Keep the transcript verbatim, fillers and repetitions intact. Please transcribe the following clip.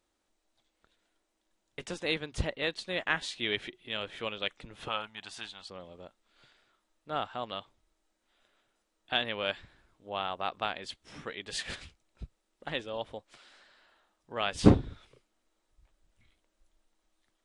It doesn't even te it doesn't even ask you if you know if you want to like confirm your decision or something like that. No, hell no. Anyway, wow, that that is pretty disgusting. That is awful. Right.